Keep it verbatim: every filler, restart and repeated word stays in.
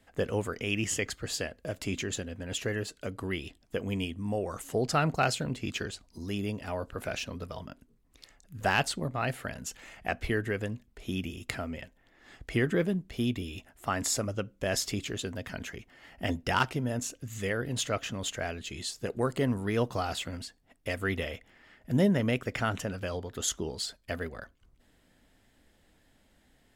that over eighty-six percent of teachers and administrators agree that we need more full-time classroom teachers leading our professional development. That's where my friends at Peer Driven P D come in. Peer Driven P D finds some of the best teachers in the country and documents their instructional strategies that work in real classrooms every day, and then they make the content available to schools everywhere.